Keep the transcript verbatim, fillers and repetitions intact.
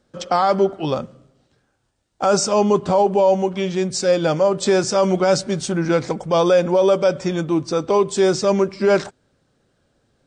çabuk ulan. As omu tauba omu gijin selam. Au tse samu gaspit sulu jatl kubalen. Wala batini dutsa. Tau tse samu jatl